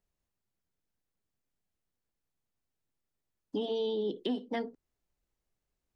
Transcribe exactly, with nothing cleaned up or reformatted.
えー、え、なん